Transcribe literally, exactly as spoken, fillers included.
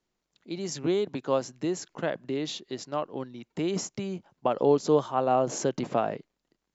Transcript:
It is great because this crab dish is not only tasty but also halal certified.